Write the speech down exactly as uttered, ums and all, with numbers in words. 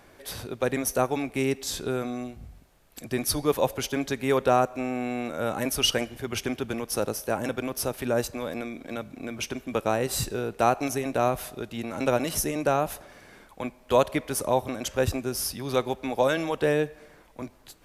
bei dem es darum geht, den Zugriff auf bestimmte Geodaten einzuschränken für bestimmte Benutzer, dass der eine Benutzer vielleicht nur in einem, in einem bestimmten Bereich Daten sehen darf, die ein anderer nicht sehen darf. Und dort gibt es auch ein entsprechendes Usergruppen-Rollenmodell und